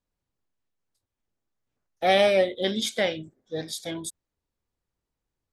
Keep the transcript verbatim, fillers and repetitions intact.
É, eles têm. Eles têm um